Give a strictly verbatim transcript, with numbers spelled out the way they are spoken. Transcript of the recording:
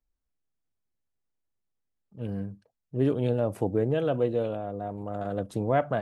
Ừ. Ví dụ như là phổ biến nhất là bây giờ là làm à, lập trình web này,